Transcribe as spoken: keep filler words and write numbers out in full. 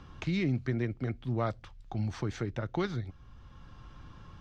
que, independentemente do ato como foi feita a coisa,